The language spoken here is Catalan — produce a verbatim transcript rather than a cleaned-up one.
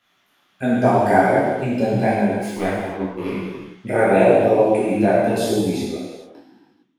En tal càrrec, intentant anunciar un futur rebel a l'autoritat del seu bisbe.